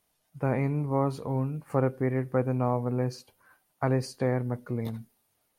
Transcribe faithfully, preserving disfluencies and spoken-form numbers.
The inn was owned for a period by the novelist Alistair MacLean.